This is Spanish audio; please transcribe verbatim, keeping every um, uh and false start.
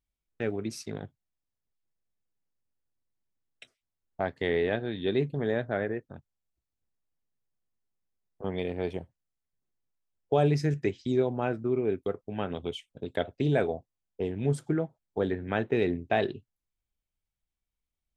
Segurísimo. Para que veas, yo le dije que me le iba a saber eso. No, mire, socio. ¿Cuál es el tejido más duro del cuerpo humano, socio? ¿El cartílago, el músculo o el esmalte dental?